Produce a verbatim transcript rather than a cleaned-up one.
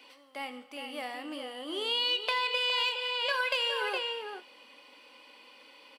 ತಂತಿಯ ಮೀಟದೆ ನುಡಿಯು